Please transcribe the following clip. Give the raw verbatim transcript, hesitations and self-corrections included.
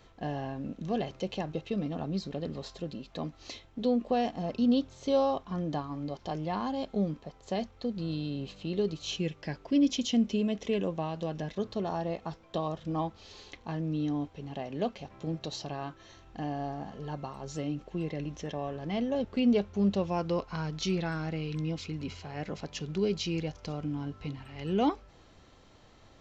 eh, volete che abbia più o meno la misura del vostro dito. Dunque eh, inizio andando a tagliare un pezzetto di filo di circa quindici centimetri e lo vado ad arrotolare attorno al mio pennarello, che appunto sarà eh, la base in cui realizzerò l'anello, e quindi appunto vado a girare il mio fil di ferro, faccio due giri attorno al pennarello